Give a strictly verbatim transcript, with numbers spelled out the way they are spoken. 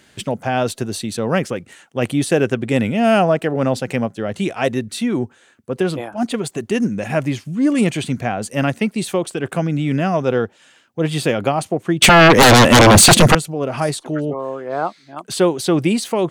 additional paths to the C I S O ranks. Like like you said at the beginning, yeah, like everyone else, I came up through I T. I did too. But there's a yeah. bunch of us that didn't, that have these really interesting paths. And I think these folks that are coming to you now that are, what did you say, a gospel preacher and, a, and an assistant principal at a high school. Yeah, yeah. So, so these folks